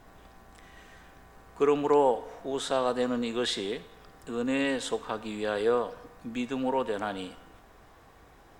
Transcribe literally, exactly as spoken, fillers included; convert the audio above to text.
그러므로 후사가 되는 이것이 은혜에 속하기 위하여 믿음으로 되나니